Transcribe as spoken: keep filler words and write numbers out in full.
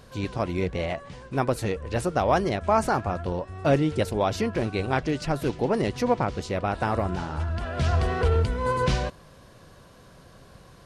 集团的月白。那么是二十大万年八三八度，二零一四华盛顿给亚洲七岁过半年九百八度线吧打扰呢。